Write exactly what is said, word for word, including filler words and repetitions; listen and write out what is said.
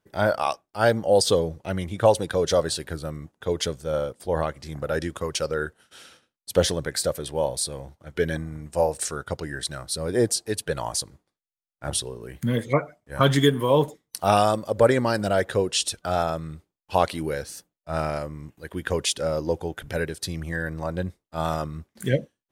I, I I'm also. I mean, he calls me coach obviously because I'm coach of the floor hockey team, but I do coach other Special Olympic stuff as well. So I've been involved for a couple of years now. So it's it's been awesome. Absolutely. Nice. Yeah. How'd you get involved? Um, a buddy of mine that I coached um, hockey with. Um, like we coached a local competitive team here in London. Um, yeah.